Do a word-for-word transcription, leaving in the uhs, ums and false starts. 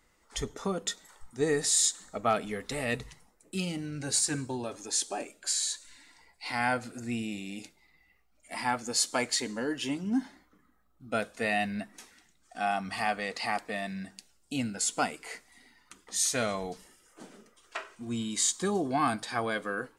to put this about you're dead in the symbol of the spikes. Have the have the spikes emerging, but then um, have it happen in the spike. So we still want, however,